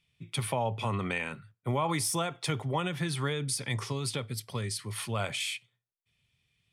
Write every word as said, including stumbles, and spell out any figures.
to fall upon the man, and while we slept, took one of his ribs and closed up its place with flesh.